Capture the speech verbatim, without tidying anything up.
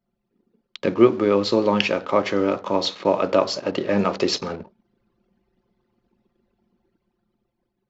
The group will also launch a cultural course for adults at the end of this month.